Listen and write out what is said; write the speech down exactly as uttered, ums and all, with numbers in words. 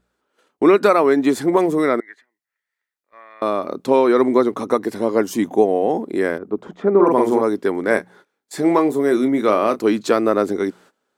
오늘따라 왠지 생방송이라는 게 참, 아, 더 여러분과 좀 가깝게 다가갈 수 있고, 예, 또 투 채널로 방송을 하기 때문에 생방송의 의미가 더 있지 않나라는 생각이